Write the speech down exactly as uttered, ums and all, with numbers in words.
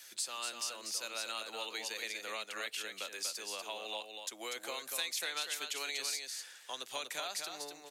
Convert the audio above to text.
Good signs on Saturday night. The Wallabies are heading in the right direction, but there's still a whole lot to work on. Thanks very much for joining us on the podcast.